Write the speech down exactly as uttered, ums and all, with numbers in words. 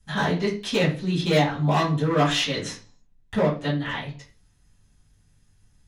Hide it carefully here among the rushes, thought the knight.